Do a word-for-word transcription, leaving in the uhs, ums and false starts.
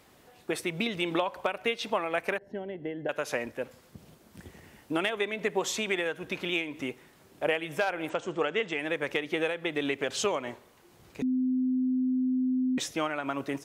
Questi building block partecipano alla creazione del data center. Non è ovviamente possibile da tutti i clienti realizzare un'infrastruttura del genere perché richiederebbe delle persone che gestione la manutenzione